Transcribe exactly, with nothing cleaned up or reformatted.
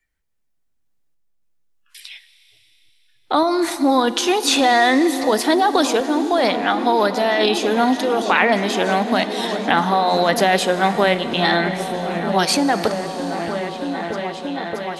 嗯，我之前我参加过学生会，然后我在学生就是华人的学生会，然后我在学生会里面，我现在不。